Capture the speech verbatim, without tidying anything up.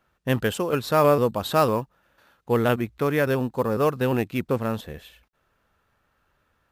empezó el sábado pasado con la victoria de un corredor de un equipo francés.